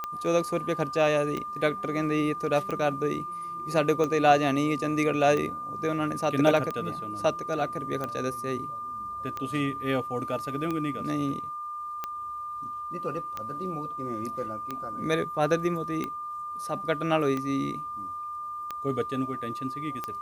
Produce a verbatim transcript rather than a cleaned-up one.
चौदह सौ रुपये खर्चा आया जी। डॉक्टर कहते जी इत्थों रैफर कर दो जी, भी साढ़े कोल तो इलाज है नहीं, चंडीगढ़ ला जी। तो उन्होंने सत्त लाख सत्त क लाख रुपये खर्चा दस्सिया जी। तो तुसीं ये अफोर्ड कर सकते हो कि नहीं कर सकते? नहीं नहीं। तुहाडे फादर की मौत किवें होई? पहलां की कारण? मेरे फादर की मौत ही सप कट्टण नाल होई सी। कोई बच्चे नूं कोई टेंशन सीगी किसी?